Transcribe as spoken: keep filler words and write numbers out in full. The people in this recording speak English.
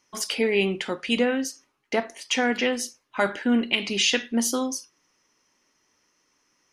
carrying torpedoes, depth charges, Harpoon anti-ship missiles.